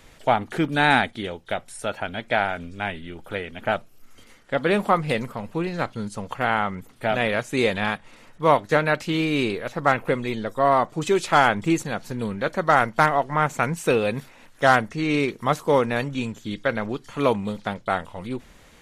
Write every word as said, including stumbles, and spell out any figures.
ความคืบหน้าเกี่ยวกับสถานการณ์ในยูเครนนะครับกับเรื่องความเห็นของผู้ที่สนับสนุนสงครามในรัสเซียนะฮะบอกเจ้าหน้าที่รัฐบาลเครมลินแล้วก็ผู้เชี่ยวชาญที่สนับสนุนรัฐบาลต่างออกมาสรรเสริญการที่มอสโกนั้นยิงขีปนาวุธถล่มเมืองต่างๆของยู